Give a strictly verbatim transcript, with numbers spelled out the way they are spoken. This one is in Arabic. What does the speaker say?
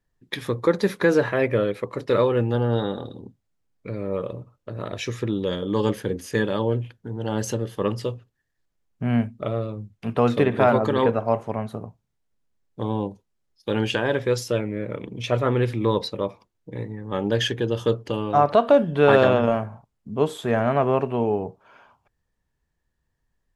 فكرت في كذا حاجة. فكرت الأول إن أنا آه، أشوف اللغة الفرنسية الأول، لأن أنا عايز أسافر فرنسا. امم آه، انت قلت لي فعلا قبل فبفكر كده أو حوار فرنسا ده. آه فأنا مش عارف يا اسطى، يعني مش عارف أعمل إيه في اللغة بصراحة. يعني ما عندكش كده خطة؟ اعتقد حاجة. آه، بص يعني انا برضو